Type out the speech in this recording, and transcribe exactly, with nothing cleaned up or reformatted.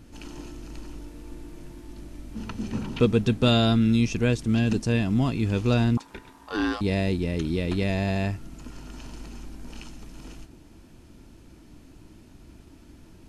Ba-ba-da-bum, you should rest and meditate on what you have learned. Yeah, yeah, yeah, yeah.